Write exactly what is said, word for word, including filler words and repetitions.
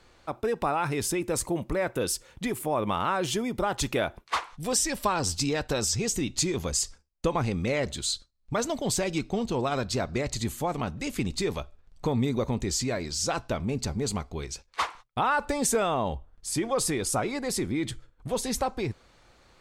a preparar receitas completas de forma ágil e prática. Você faz dietas restritivas, toma remédios, mas não consegue controlar a diabetes de forma definitiva? Comigo acontecia exatamente a mesma coisa. Atenção! Se você sair desse vídeo, você está perdendo